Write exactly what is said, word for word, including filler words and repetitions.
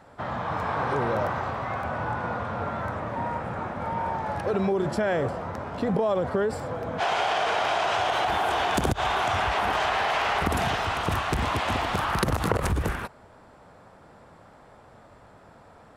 Here we go. Way to move the chains. Keep balling, Chris.